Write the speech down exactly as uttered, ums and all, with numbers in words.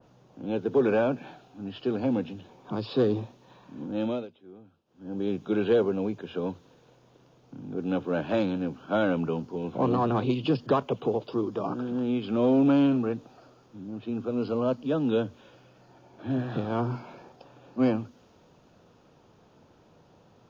I got the bullet out, and he's still hemorrhaging. I see. And them other two, they'll be as good as ever in a week or so. Good enough for a hanging if Hiram don't pull through. Oh, no, no. He's just got to pull through, Doc. Uh, he's an old man, Brett. I've seen fellas a lot younger. Yeah. Well,